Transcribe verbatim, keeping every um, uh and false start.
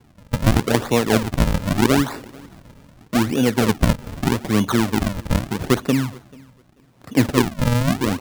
Excellent leaders. We've innovated to improve the system.